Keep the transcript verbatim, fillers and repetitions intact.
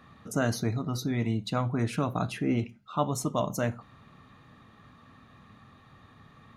在随后的岁月里将会设法确立哈布斯堡在